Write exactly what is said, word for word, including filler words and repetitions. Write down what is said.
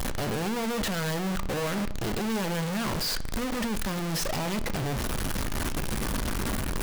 at any other time or in any other house. Go over to the phone's attic of a